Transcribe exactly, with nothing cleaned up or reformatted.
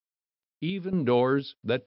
Even doors that